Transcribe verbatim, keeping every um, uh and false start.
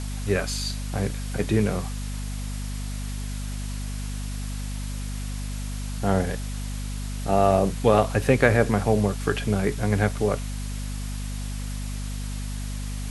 Yes, I I do know. All right. Uh, well, I think I have my homework for tonight. I'm gonna have to watch